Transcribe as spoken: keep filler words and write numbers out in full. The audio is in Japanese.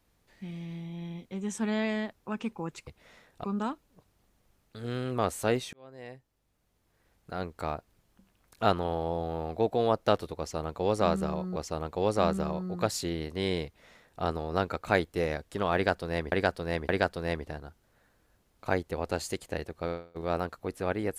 えー、え、で、それは結構落ちあ、込んだ？うーん、まあ最初はね、なんか、あのー合コン終わった後とかさ、なんかわざうーわざん、うはさ、なんかわざーわざお菓ん、子に、あの、なんか書いて、昨日ありがとね、みたいな、ありがとね、みたいな、ありがとね、みたいな、書いて渡してきたりとか、うわ、なんかこいつ悪いやつ